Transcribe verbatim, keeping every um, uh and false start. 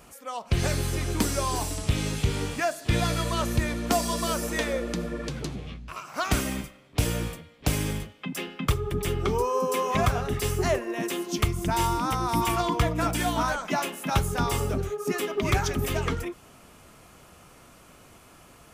em si Tullo. Yes, Milano Massive, como Massive. Ajá. Oh, yeah. L S G Sound, a Gangsta Sound, siete pure yeah.